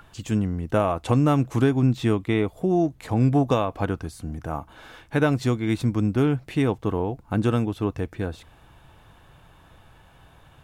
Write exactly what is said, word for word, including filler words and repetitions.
기준입니다. 전남 구례군 지역에 호우 경보가 발효됐습니다. 해당 지역에 계신 분들 피해 없도록 안전한 곳으로 대피하시고